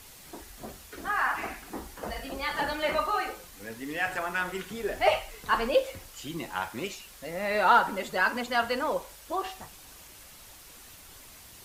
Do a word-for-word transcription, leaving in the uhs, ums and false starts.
Ah, bună dimineața, domnule Bogoiu! Bună dimineața, madame Vilchilă! Eh, a venit? Cine, Agneș? Eh, Agneș de Agneș de Ardenou, poșta.